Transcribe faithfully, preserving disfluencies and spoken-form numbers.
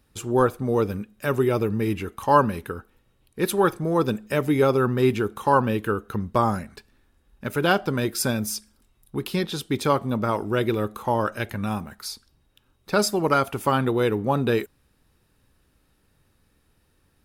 is worth more than every other major car maker, it's worth more than every other major car maker combined. And for that to make sense, we can't just be talking about regular car economics. Tesla would have to find a way to one day